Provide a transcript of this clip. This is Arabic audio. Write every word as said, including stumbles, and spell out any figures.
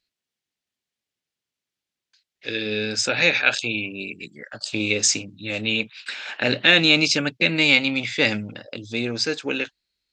آآ صحيح أخي أخي ياسين، يعني الآن يعني تمكنا يعني من فهم الفيروسات والاق